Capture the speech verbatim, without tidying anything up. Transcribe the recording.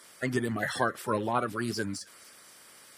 and get in my heart for a lot of reasons.